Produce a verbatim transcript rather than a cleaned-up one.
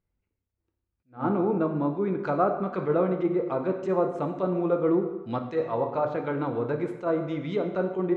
ನಾನು ನಮ್ಮ ಮಗುವಿನ ಕಲಾತ್ಮಕ ಬೆಳವಣಿಗೆಗೆ ಅಗತ್ಯವಾದ ಸಂಪನ್ಮೂಲಗಳು ಮತ್ತೆ ಅವಕಾಶಗಳನ್ನ ಒದಗಿಸ್ತಾ ಇದ್ದೀವಿ ಅಂತ ಅನ್ಕೊಂಡಿದ್ದೆ.